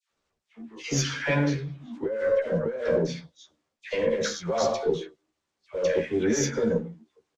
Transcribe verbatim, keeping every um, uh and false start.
His hands were red and exhausted, but he listened